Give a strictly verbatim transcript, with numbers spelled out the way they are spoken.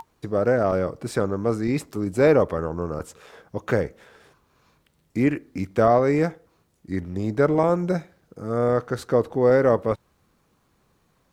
reāli jau, tas jau nemaz īsti līdz Eiropai nav nonācis. Ok, ir Itālija, ir Nīderlande, kas kaut ko Eiropā